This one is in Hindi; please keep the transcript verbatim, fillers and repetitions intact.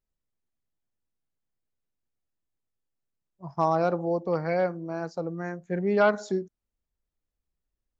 हाँ यार वो तो है। मैं असल में फिर भी यार सी-